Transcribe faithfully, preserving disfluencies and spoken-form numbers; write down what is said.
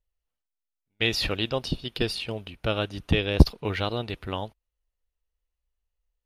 Mais sur l'identification du paradis terrestre au jardin des plantes,